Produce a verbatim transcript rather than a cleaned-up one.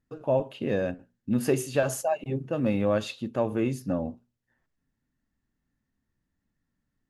qual que é. Não sei se já saiu também, eu acho que talvez não.